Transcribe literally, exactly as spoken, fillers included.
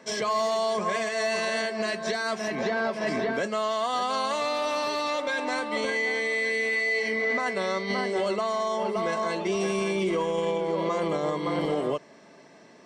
شاه نجف به نام نبی منم غلام علی و منم